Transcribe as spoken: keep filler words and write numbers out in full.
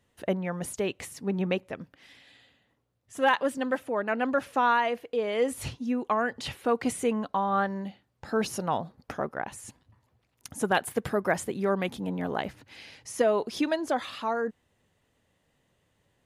and your mistakes when you make them. So that was number four. Now, number five is you aren't focusing on personal progress. So that's the progress that you're making in your life. So humans are hard